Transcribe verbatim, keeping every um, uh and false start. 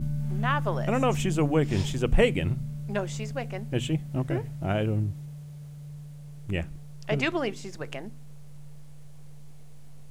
Novelist. I don't know if she's a Wiccan. She's a pagan. No, she's Wiccan. Is she? Okay. Mm-hmm. I don't... Yeah. I do believe she's Wiccan.